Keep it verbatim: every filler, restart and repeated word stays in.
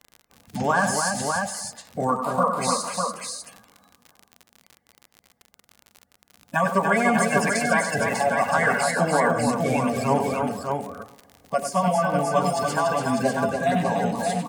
Blessed, blessed or cursed? Now, if the Rams as expected to have a higher score when the game was over, but someone was able to tell you that the Bengals